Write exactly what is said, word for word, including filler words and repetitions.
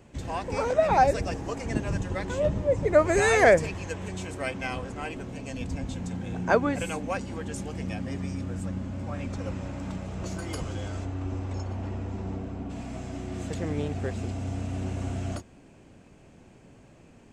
Talking, and he's like, like looking in another direction. I'm looking over the guy there. Who's taking the pictures right now is not even paying any attention to me. I was. I don't know what you were just looking at. Maybe he was like pointing to the tree over there. Such a mean person.